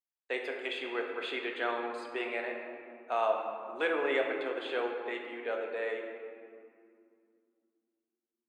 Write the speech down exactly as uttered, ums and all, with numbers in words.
they took issue with Rashida Jones being in it. Um, literally up until the show debuted the other day,